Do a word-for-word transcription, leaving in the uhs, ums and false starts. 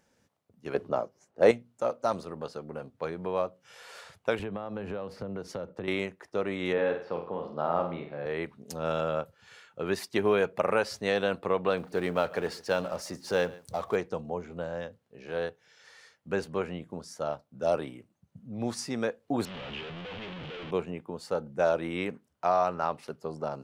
devätnásť. Hej? Tam zhruba sa budem pohybovať. Takže máme žal sedemdesiattri, ktorý je celkom známy. Hej? Vystihuje presne jeden problém, ktorý má kresťan, a sice, ako je to možné, že bezbožníkom sa darí. Musíme uznať, že bezbožníkom sa darí a nám se to zdá